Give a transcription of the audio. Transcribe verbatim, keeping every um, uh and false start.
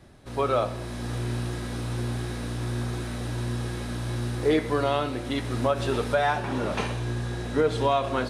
Put a apron on to keep as much of the fat and the gristle off my